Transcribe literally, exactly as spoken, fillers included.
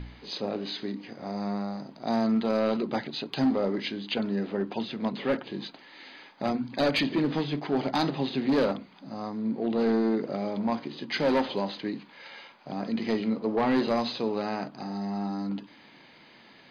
uh, this week, uh, and uh, look back at September, which is generally a very positive month for equities. Um, actually, it's been a positive quarter and a positive year, um, although uh, markets did trail off last week, uh, indicating that the worries are still there, and